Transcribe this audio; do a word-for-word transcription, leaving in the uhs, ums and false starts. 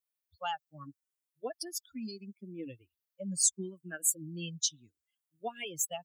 platform. What does creating community in the School of Medicine mean to you? Why is that